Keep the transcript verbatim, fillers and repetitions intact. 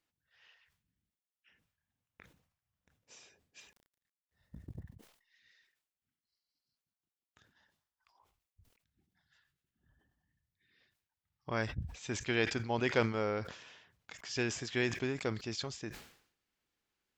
Ouais, c'est ce que j'allais te demander comme, euh, c'est c'est ce que j'allais te poser comme question, c'est